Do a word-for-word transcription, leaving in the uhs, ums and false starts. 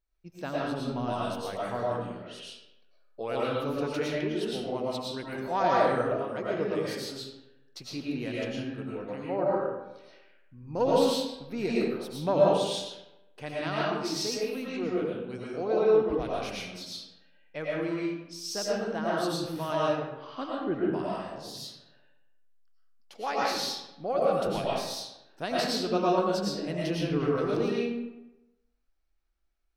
eight thousand miles by car years. Oil and filter changes were once required on a regular basis to keep the engine in good working order. Most vehicles, most, can now be safely driven with oil replenishments every seven thousand five hundred miles. Twice, more than twice, thanks to developments in engine durability